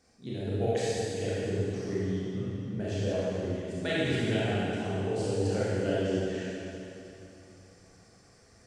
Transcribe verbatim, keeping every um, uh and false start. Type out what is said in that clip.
you know, the boxes that get filled pre-measured out ingredients. Mainly because we don't have any time, but also they're terribly lazy.